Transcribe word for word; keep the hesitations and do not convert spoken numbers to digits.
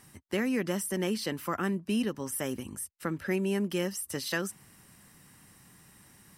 They're your destination for unbeatable savings, from premium gifts to shows.